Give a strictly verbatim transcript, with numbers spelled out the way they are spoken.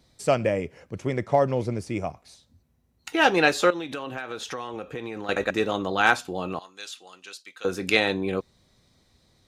Sunday between the Cardinals and the Seahawks? Yeah, I mean, I certainly don't have a strong opinion like I did on the last one on this one, just because, again, you know,